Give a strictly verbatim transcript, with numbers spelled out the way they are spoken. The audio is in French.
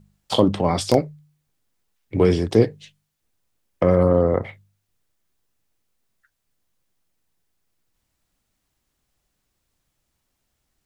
Troll pour l'instant, où elles étaient. Euh,